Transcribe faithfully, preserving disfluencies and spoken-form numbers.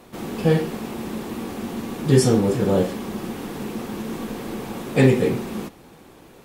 Okay? Do something with your life. Anything.